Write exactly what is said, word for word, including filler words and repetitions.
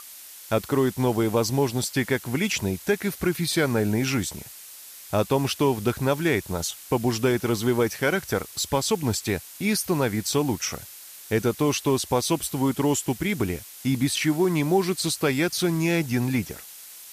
Откроет новые возможности как в личной, так и в профессиональной жизни. О том, что вдохновляет нас, побуждает развивать характер, способности и становиться лучше. Это то, что способствует росту прибыли и без чего не может состояться ни один лидер.